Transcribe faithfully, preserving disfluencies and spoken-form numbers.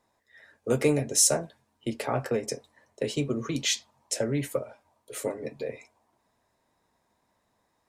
Looking at the sun, he calculated that he would reach Tarifa before midday.